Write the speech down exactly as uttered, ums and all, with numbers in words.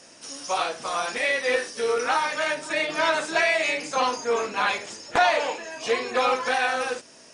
But fun it is to ride and sing a sleighing song tonight. Hey, jingle bells!